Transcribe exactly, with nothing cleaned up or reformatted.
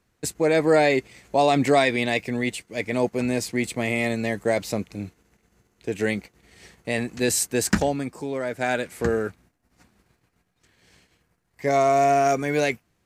Just whatever I, while I'm driving, I can reach, I can open this, reach my hand in there, grab something to drink. And this, this Coleman cooler, I've had it for, uh, maybe like